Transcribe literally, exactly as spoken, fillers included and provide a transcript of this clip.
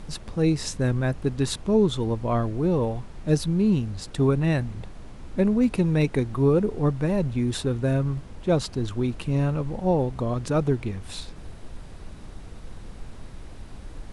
has placed them at the disposal of our will as means to an end, and we can make a good or bad use of them just as we can of all God's other gifts.